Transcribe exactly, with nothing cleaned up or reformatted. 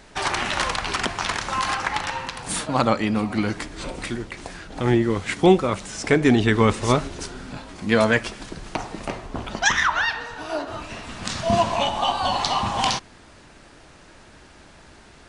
War doch eh nur Glück. Glück. Amigo, Sprungkraft, das kennt ihr nicht, Herr Golfer, wa? Geh mal weg.